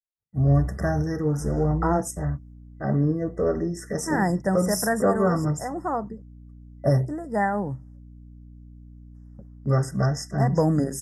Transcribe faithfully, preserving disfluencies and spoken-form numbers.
Muito prazeroso, eu amo dançar. Pra mim, eu tô ali esquecendo. Ah, então se é prazeroso, é um hobby. É. Que legal. Gosto bastante. É bom mesmo.